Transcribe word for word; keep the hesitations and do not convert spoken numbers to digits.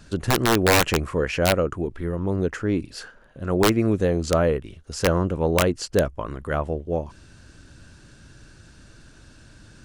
intently watching for a shadow to appear among the trees, and awaiting with anxiety the sound of a light step on the gravel walk.